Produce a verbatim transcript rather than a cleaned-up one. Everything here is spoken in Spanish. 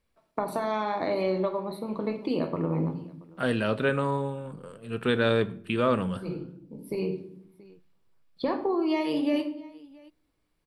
Pasa eh, locomoción colectiva, por lo menos. Ah, y la otra no, el otro era de privado nomás. Sí, sí. Ya, pues, y ahí, y ahí.